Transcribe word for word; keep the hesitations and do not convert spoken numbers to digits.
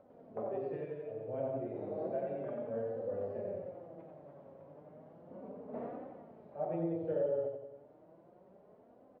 the visit of one of the outstanding members of our Senate. Having served